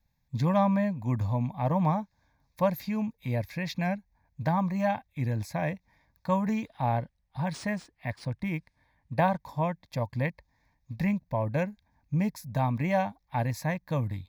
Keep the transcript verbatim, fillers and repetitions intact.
ᱡᱚᱲᱟᱣ ᱢᱮ good home ᱟᱨᱳᱢᱟ perfume air freshener ᱫᱟᱢ ᱨᱮᱭᱟᱜ ᱤᱨᱟᱹᱞ ᱥᱟᱭ ᱠᱟᱹᱣᱰᱤ ᱟᱨ Hershey's exotic dark hot chocolate drink powder mix ᱫᱟᱢ ᱨᱮᱭᱟᱜ ᱟᱨᱮᱥᱟᱭ ᱠᱟᱹᱣᱰᱤ ᱾